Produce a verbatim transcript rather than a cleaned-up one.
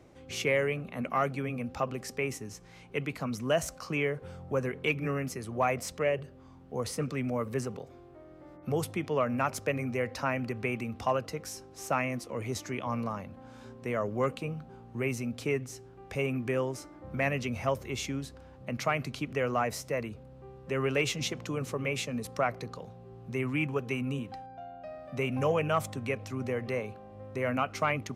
sharing, and arguing in public spaces, it becomes less clear whether ignorance is widespread or simply more visible. Most people are not spending their time debating politics, science, or history online. They are working, raising kids, paying bills, managing health issues, and trying to keep their lives steady. Their relationship to information is practical. They read what they need. They know enough to get through their day. They are not trying to